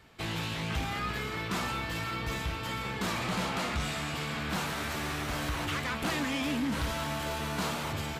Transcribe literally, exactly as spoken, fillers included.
I got plenty.